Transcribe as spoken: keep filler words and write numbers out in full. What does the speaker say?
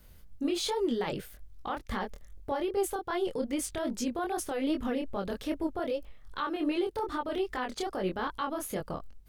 Mission life ଅର୍ଥାତ୍ ପରିବେଶ ପାଇଁ ଉଦ୍ଦିଷ୍ଟ ଜୀବନଶୈଳୀ ଭଳି ପଦକ୍ଷେପ ଉପରେ ଆମେ ମିଳିତ ଭାବରେ କାର୍ଯ୍ୟ କରିବା ଆବଶ୍ୟକ।